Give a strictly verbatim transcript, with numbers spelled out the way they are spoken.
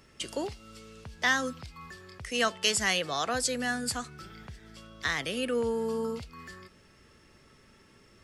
그리고 다운. 귀 어깨 사이 멀어지면서 아래로